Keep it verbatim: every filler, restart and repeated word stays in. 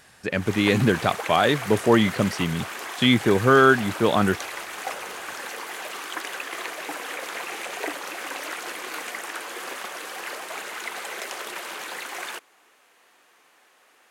empathy in their top five before you come see me. So you feel heard, you feel understood.